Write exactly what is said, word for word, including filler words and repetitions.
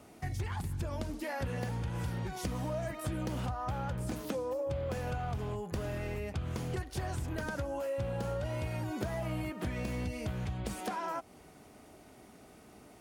Just don't get it, that you work too hard to throw it all away. You're just not willing, baby. Stop.